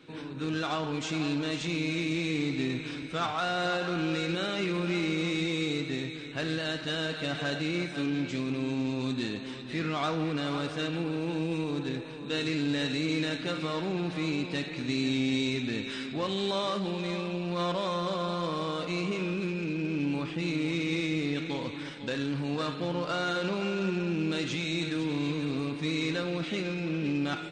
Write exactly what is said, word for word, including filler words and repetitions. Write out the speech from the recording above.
ذو العرش المجيد فعال لما يريد هل أتاك حديث الجنود فرعون وثمود بل الذين كفروا في تكذيب والله من ورائهم محيط بل هو قرآن مجيد في لوح محفوظ